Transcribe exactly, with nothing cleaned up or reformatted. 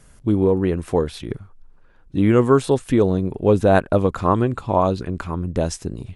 we will reinforce you. The universal feeling was that of a common cause and common destiny.